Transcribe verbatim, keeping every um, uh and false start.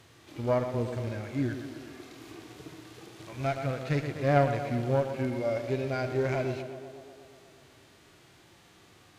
The water flow's coming out here. I'm not going to take it down. If you want to uh, get an idea how this